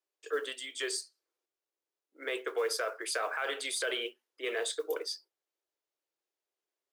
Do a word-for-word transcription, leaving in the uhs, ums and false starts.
or did you just make the voice up yourself? How did you study the Ineshka voice?